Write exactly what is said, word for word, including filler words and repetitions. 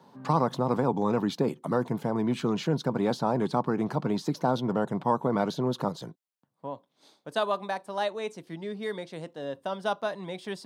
Products not available in every state. American Family Mutual Insurance Company, S I and its operating company, six thousand American Parkway, Madison, Wisconsin. Cool. What's up? Welcome back to Lightweights. If you're new here, make sure to hit the thumbs up button. Make sure to